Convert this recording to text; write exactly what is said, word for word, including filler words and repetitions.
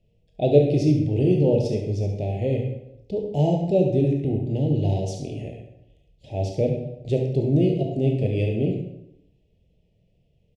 अगर किसी बुरे दौर से गुजरता है तो आपका दिल टूटना लाजमी है, खासकर जब तुमने अपने करियर में